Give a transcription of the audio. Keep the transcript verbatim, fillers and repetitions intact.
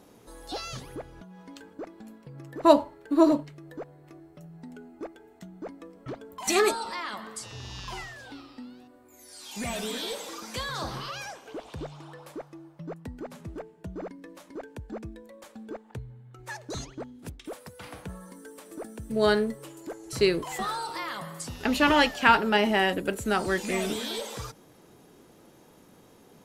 Oh, oh. Damn it! Out. Ready, go! One, two. Fall out. I'm trying to like count in my head, but it's not working. Ready?